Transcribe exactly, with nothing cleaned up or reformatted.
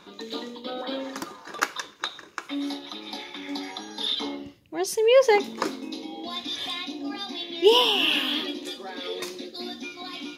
Where's the music? Yeah!